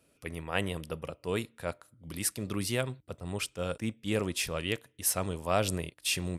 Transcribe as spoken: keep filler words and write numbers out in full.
пониманием, добротой, как к близким друзьям, потому что ты первый человек и самый важный, к чему